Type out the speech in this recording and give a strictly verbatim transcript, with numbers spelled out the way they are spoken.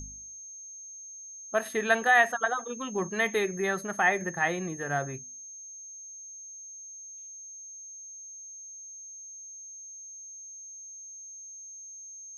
पर श्रीलंका ऐसा लगा बिल्कुल घुटने टेक दिए, उसने फाइट दिखाई ही नहीं जरा भी।